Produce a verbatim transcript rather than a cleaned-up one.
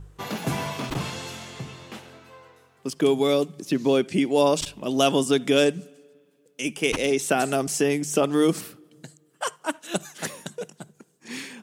What's good, world? It's your boy Pete Walsh. My levels are good, a k a. Satnam Singh, Sunroof.